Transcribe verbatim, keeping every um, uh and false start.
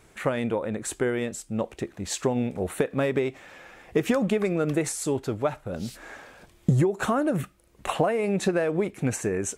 trained or inexperienced, not particularly strong or fit maybe, if you're giving them this sort of weapon, you're kind of playing to their weaknesses